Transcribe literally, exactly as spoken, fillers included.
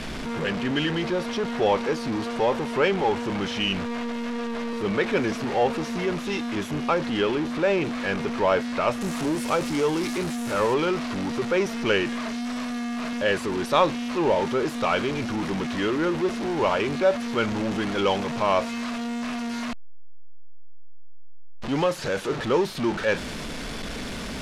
twenty millimeter chipboard is used for the frame of the machine. The mechanism of the C N C isn't ideally plain and the drive doesn't move ideally in parallel to the base plate. As a result, the router is diving into the material with varying depth when moving along a path. You must have a close look at